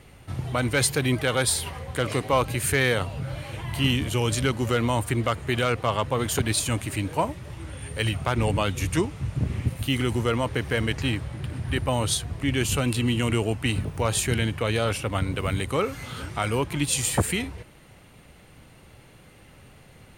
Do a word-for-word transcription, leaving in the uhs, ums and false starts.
Manifeste d'intérêt quelque part qui fait, qui, j'aurais dit, le gouvernement fait une backpédale par rapport avec cette décision qu'il fin prend. Elle n'est pas normale du tout. Qui le gouvernement peut permettre de dépenser plus de soixante-dix millions d'euros pour assurer le nettoyage devant l'école, alors qu'il suffit